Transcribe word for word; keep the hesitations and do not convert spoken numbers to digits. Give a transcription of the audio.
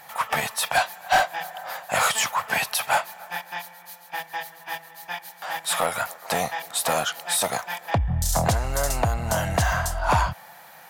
Купить тебя, я хочу купить тебя. Сколько ты стоишь, сука?